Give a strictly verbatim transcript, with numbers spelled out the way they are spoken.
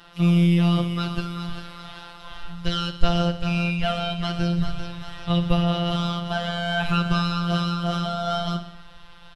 की आमद दाता की आमद अबा मरहबा